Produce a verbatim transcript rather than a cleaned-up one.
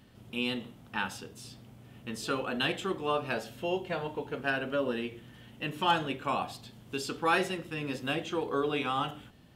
and acids. And so a nitrile glove has full chemical compatibility. And finally, cost. The surprising thing is nitrile early on